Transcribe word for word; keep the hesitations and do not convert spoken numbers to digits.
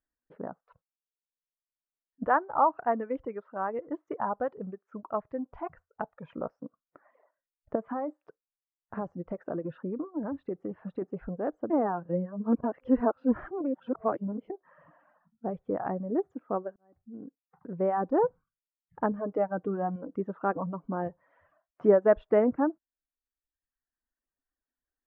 wärst. Dann auch eine wichtige Frage, ist die Arbeit in Bezug auf den Text abgeschlossen? Das heißt, hast du die Texte alle geschrieben? Ja, steht sie, versteht sich von selbst? Ja, weil ich dir eine Liste vorbereiten werde, anhand derer du dann diese Fragen auch nochmal dir selbst stellen kannst.